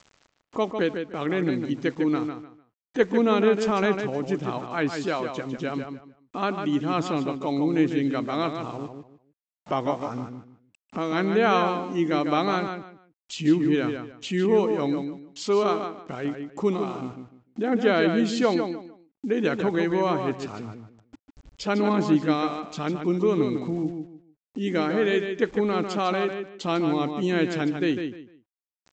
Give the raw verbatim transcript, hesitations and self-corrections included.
国别放咧两支德军啊，德军啊咧插咧头一头爱笑渐渐，啊，其他三十公分的先甲蠓仔头绑个完，绑完了，伊甲蠓仔收起来，收好用锁啊甲伊捆完，两只会去想，你掠酷个母啊迄田，田花是甲田分做两区，伊甲迄个德军啊插咧田花边个田底。